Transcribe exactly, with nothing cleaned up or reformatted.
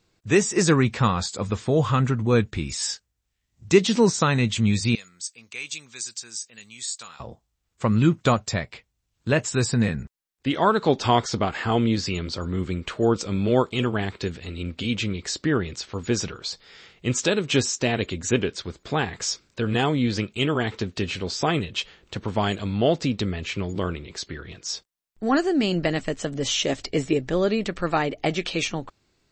This is a recast of the four hundred word piece. Digital Signage Museums Engaging Visitors in a New Style. From Loop dot tech. Let's listen in. The article talks about how museums are moving towards a more interactive and engaging experience for visitors. Instead of just static exhibits with plaques, they're now using interactive digital signage to provide a multi-dimensional learning experience. One of the main benefits of this shift is the ability to provide educational